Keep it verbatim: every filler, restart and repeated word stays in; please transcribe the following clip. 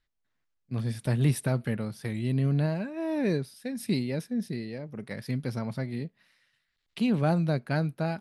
No sé si estás lista, pero se viene una eh, sencilla, sencilla, porque así empezamos aquí. ¿Qué banda canta